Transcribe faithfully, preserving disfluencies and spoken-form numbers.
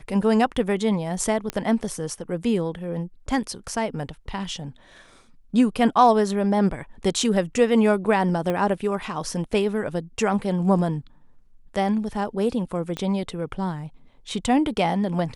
and going up to Virginia, said with an emphasis that revealed her intense excitement of passion, "You can always remember that you have driven your grandmother out of your house in favor of a drunken woman." Then, without waiting for Virginia to reply, she turned again and went